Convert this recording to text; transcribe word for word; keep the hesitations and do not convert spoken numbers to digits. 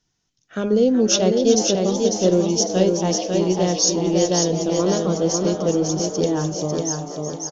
حمله موشکی سپاه تروریست‌های تکفیری در سوریه در انتقام حادثه تروریستی اهواز